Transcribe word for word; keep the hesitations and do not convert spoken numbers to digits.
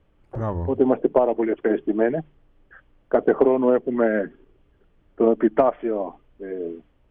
Μπράβο. Οπότε είμαστε πάρα πολύ ευχαριστημένοι. Κάθε χρόνο έχουμε το επιτάφιο ε,